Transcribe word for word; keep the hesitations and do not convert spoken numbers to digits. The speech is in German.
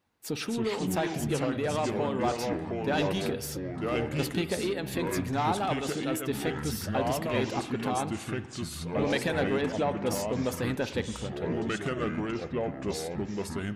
zur Schule und zeigt es ihrem Lehrer Paul Rudd, der ein Geek ist. Das P K E empfängt Signale, aber das wird als defektes altes Gerät abgetan. Nur McKenna Grace glaubt, dass irgendwas dahinter stecken könnte.